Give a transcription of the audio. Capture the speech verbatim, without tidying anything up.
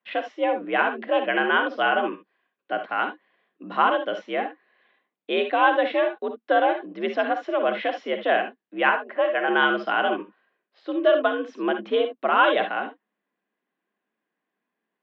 वृक्षस्य व्याघ्रगणनानुसारं तथा भारतस्य एकादश उत्तर द्विसहस्रवर्षस्य च व्याघ्रगणनानुसारं सुन्दरबन्स् मध्ये प्रायः